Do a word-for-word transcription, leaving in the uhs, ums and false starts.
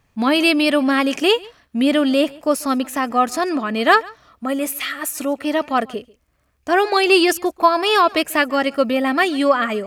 मैले मेरो मालिकले मेरो लेखको समीक्षा गर्छन् भनेर मैले सास रोकेर पर्खेँ, तर मैले यसको कमै अपेक्षा गरेको बेलामा यो आयो।